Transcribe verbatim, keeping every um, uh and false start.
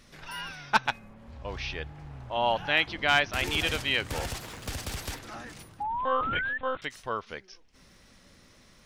Oh shit. Oh, thank you guys. I needed a vehicle. Perfect, perfect, perfect.